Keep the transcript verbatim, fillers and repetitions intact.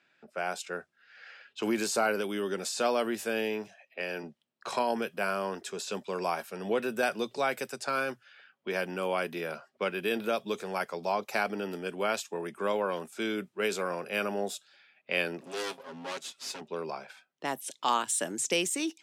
faster. So we decided that we were going to sell everything and calm it down to a simpler life. And what did that look like at the time? We had no idea, but it ended up looking like a log cabin in the Midwest where we grow our own food, raise our own animals, and live a much simpler life. That's awesome. Stacy?